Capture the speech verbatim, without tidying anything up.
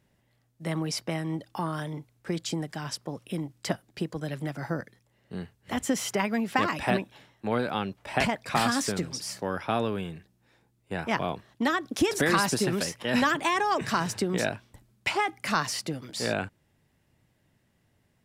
than we spend on preaching the gospel into people that have never heard. Mm. That's a staggering fact. Yeah, pet, I mean, more on pet, pet costumes, costumes for Halloween. Yeah, yeah. Wow. Not kids' costumes, yeah. not adult costumes, yeah. pet costumes. Yeah.